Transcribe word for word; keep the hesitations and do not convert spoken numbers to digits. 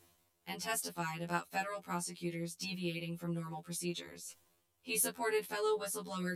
and testified about federal prosecutors deviating from normal procedures. He supported fellow whistleblower